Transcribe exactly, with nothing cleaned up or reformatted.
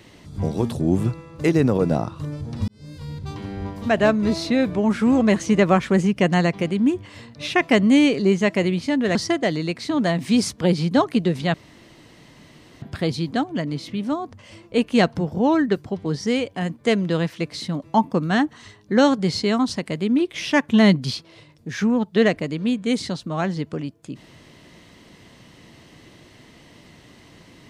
On retrouve Hélène Renard. Madame, monsieur, bonjour, merci d'avoir choisi Canal Académie. Chaque année, les académiciens de la procèdent à l'élection d'un vice-président qui devient président l'année suivante et qui a pour rôle de proposer un thème de réflexion en commun lors des séances académiques chaque lundi, jour de l'Académie des sciences morales et politiques.